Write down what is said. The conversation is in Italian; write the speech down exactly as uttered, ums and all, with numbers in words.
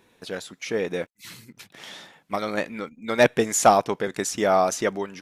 cioè succede, ma non è, non- non è pensato perché sia, sia buon